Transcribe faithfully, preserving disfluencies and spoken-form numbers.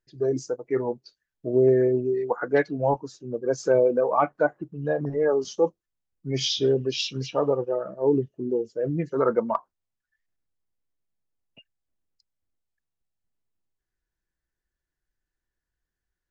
باقي لسه فاكرهم، و- وحاجات ومواقف في المدرسة لو قعدت أحكي منها من هنا للصبح مش مش مش هقدر أقولهم كلهم، فاهمني؟ مش هقدر أجمعهم.